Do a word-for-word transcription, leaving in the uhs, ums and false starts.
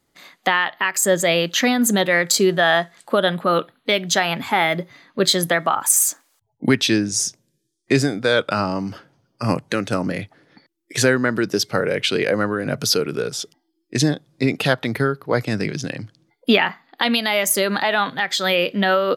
that acts as a transmitter to the quote-unquote big giant head, which is their boss. Which is, isn't that, um, oh, don't tell me. Because I remember this part, actually. I remember an episode of this. Isn't it isn't Captain Kirk? Why can't I think of his name? Yeah. I mean, I assume. I don't actually know